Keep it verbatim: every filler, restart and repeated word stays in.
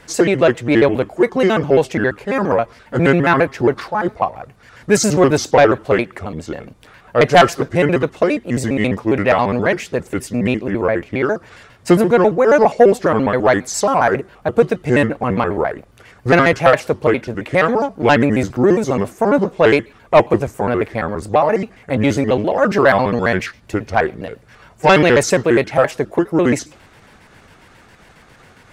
So you'd like to be able to quickly unholster your camera and then mount it to a tripod. This is where the spider plate comes in. I attach the pin to the plate using the included Allen wrench that fits neatly right here. Since I'm going to wear the holster on my right side, I put the pin on my right. Then I attach the plate to the camera, lining these grooves on the front of the plate up with the front of the camera's body, and using the larger Allen wrench to tighten it. Finally, I simply attach the quick release